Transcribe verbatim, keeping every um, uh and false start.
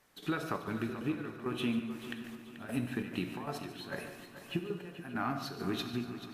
plus up, and because we are approaching uh, infinity positive side, you will get an answer which will be